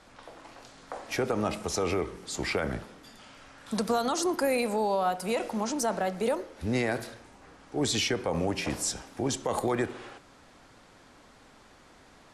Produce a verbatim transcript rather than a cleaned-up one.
Что там наш пассажир с ушами? Да Планоженко его отверг, можем забрать. Берем? Нет. Пусть еще помучается. Пусть походит.